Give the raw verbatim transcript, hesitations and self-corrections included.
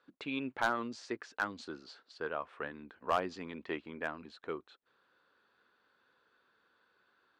Teen pounds six ounces, said our friend, rising and taking down his coat.